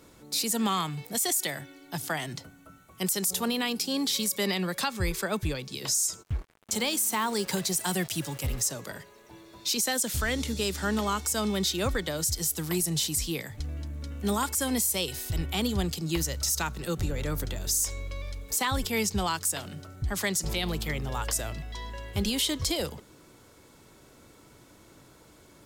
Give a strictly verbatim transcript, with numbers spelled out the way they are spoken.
She's a mom, a sister, a friend. And since twenty nineteen, she's been in recovery for opioid use. Today, Sally coaches other people getting sober. She says a friend who gave her naloxone when she overdosed is the reason she's here. Naloxone is safe, and anyone can use it to stop an opioid overdose. Sally carries naloxone. Her friends and family carry naloxone. And you should too.